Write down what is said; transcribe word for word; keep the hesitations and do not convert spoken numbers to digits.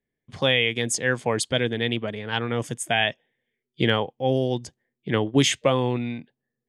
play against Air Force better than anybody. And I don't know if it's that, you know, old, you know, wishbone